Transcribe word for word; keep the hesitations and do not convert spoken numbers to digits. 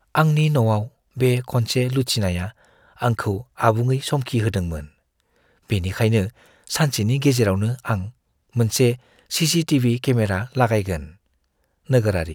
आंनि न'आव बे खनसे लुथिनाया आंखौ आबुङै समखिहोदोंमोन, बेनिखायनो सानसेनि गेजेरावनो आं मोनसे सीसीटीवी केमेरा लागायगोन। (नोगोरारि)